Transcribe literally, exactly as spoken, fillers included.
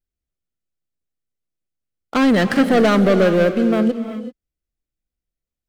Aynen kafa lambaları bilmem ne.